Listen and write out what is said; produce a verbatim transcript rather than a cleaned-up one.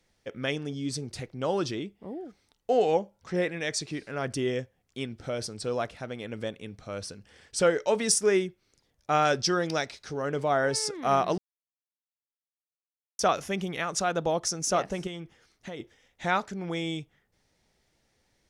mainly using technology, Ooh. or create and execute an idea in person. So like having an event in person. So obviously, uh, during like coronavirus, mm. uh, a start thinking outside the box and start yes. thinking, hey, how can we